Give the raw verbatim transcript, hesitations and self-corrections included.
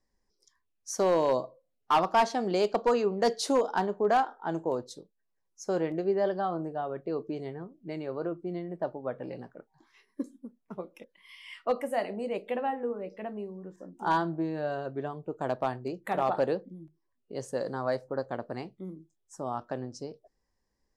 So అవకాశం లేకపోయి ఉండొచ్చు అని కూడా అనుకోవచ్చు. సో రెండు విధాలుగా ఉంది కాబట్టి ఒపీనియన్, నేను ఎవరు ఒపీనియన్ని తప్పు పట్టలేను అక్కడ. ఓకే, ఒక్కసారి మీరు ఎక్కడ వాళ్ళు, ఎక్కడ మీ ఊరు? బిలాంగ్ టు కడప అండి, ప్రాపర్. ఎస్, నా వైఫ్ కూడా కడపనే. సో అక్కడ నుంచే